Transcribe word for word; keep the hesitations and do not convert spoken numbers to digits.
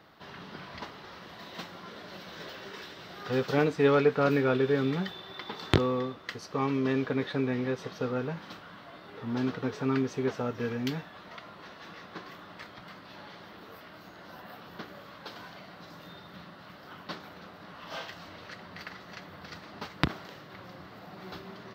तो ये फ्रेंड्स ये वाली तार निकाली थी हमने, तो इसको हम मेन कनेक्शन देंगे सबसे पहले। तो मेन कनेक्शन हम इसी के साथ दे देंगे।